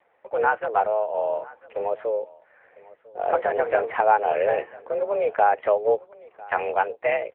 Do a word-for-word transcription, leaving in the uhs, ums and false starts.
하고 나서 바로 어, 김호수 어, 전 행정차관을 그러고 보니까 조국 장관 때